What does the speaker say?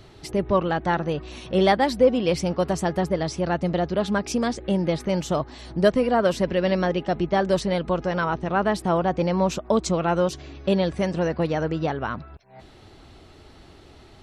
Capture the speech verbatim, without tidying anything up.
Este por la tarde. Heladas débiles en cotas altas de la sierra, temperaturas máximas en descenso. doce grados se prevén en Madrid capital, dos en el puerto de Navacerrada. Hasta ahora tenemos ocho grados en el centro de Collado Villalba.